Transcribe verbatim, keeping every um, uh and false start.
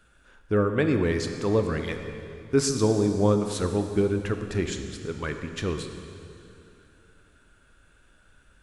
There are many ways of delivering it. This is only one of several good interpretations that might be chosen.